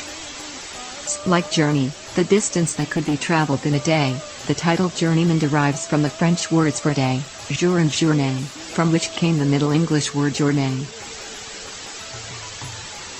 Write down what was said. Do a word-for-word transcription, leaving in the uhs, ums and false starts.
Like journey, the distance that could be traveled in a day, the title journeyman derives from the French words for day, jour and journée, from which came the Middle English word journée.